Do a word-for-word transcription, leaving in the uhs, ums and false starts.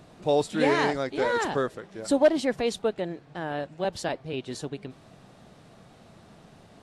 upholstery, yeah, anything like yeah. that. It's perfect. Yeah. So what is your Facebook and uh, website pages so we can